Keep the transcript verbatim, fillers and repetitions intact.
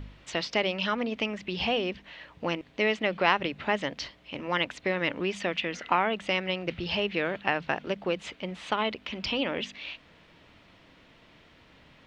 are studying how many things behave when there is no gravity present. In one experiment, researchers are examining the behavior of uh, liquids inside containers